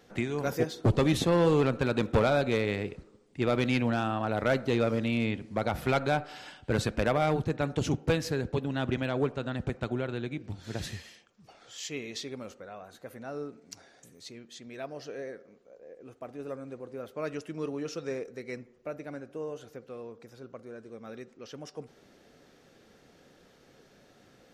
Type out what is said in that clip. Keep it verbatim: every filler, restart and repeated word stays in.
Gracias. Usted avisó durante la temporada que iba a venir una mala racha, iba a venir vacas flacas, pero ¿se esperaba usted tanto suspense después de una primera vuelta tan espectacular del equipo? Gracias. Sí, sí que me lo esperaba. Es que al final, si, si miramos eh, los partidos de la Unión Deportiva Las Palmas, yo estoy muy orgulloso de, de que en prácticamente todos, excepto quizás el partido del Atlético de Madrid, los hemos comp